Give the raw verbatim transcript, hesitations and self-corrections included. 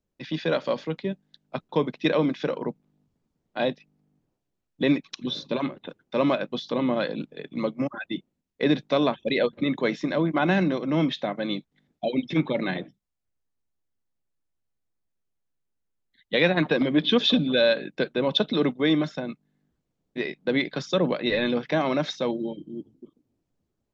ان في فرق في افريقيا اقوى بكتير قوي من فرق اوروبا، عادي. لان بص، طالما طالما بص طالما المجموعه دي قدرت تطلع فريق او اتنين كويسين قوي، معناها ان ان هم مش تعبانين، او ان في مقارنه عادي. يا جدع انت ما بتشوفش ال- ده ده ماتشات الاوروجواي مثلا، ده بيكسروا بقى يعني لو كان منافسه و... و-